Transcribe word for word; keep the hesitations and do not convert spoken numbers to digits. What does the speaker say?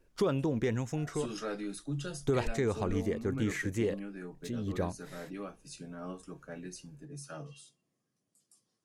转动变成风车，对吧？这个好理解，就是第十届这一章。